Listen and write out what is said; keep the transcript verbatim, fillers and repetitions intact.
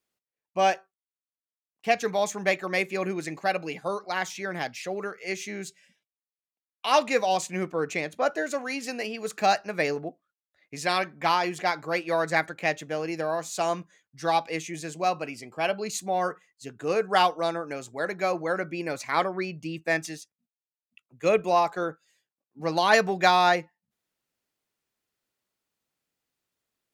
But catching balls from Baker Mayfield, who was incredibly hurt last year and had shoulder issues, I'll give Austin Hooper a chance. But there's a reason that he was cut and available. He's not a guy who's got great yards after catch ability. There are some drop issues as well, but he's incredibly smart. He's a good route runner, knows where to go, where to be, knows how to read defenses. Good blocker, reliable guy.